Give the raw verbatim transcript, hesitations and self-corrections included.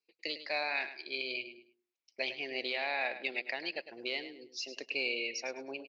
eléctrica y la ingeniería biomecánica también. Siento que es algo muy